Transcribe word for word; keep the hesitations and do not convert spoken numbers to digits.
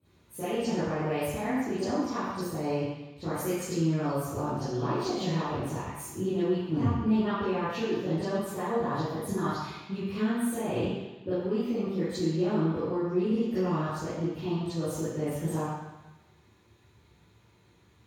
say to her, by the way, as parents, we don't have to say to our sixteen-year-olds, well, I'm delighted you're having sex. You know, we, that may not be our truth, and don't sell that if it's not. You can say, look, we think you're too young, but we're really glad that you came to us with this, because our